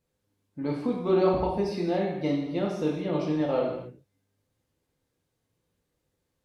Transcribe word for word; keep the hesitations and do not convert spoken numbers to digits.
Le footballeur professionnel gagne bien sa vie en général.